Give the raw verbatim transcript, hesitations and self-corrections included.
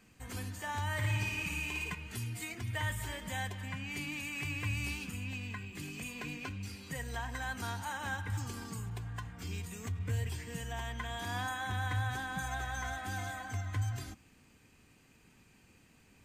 Mencari cinta sejati, telah lama aku hidup berkelana.